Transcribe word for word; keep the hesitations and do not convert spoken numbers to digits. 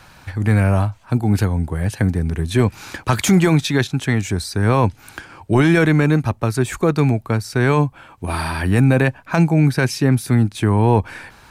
우리나라 항공사 광고에 사용된 노래죠. 박춘경 씨가 신청해 주셨어요. 올여름에는 바빠서 휴가도 못 갔어요. 와, 옛날에 항공사 씨엠송 있죠.